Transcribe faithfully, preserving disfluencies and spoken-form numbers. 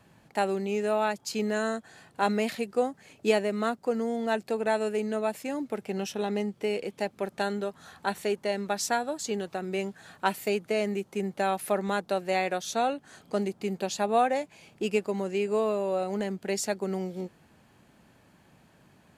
Estados Unidos, a China, a México, y además con un alto grado de innovación, porque no solamente está exportando aceites envasados, sino también aceites en distintos formatos de aerosol, con distintos sabores, y que, como digo, es una empresa con un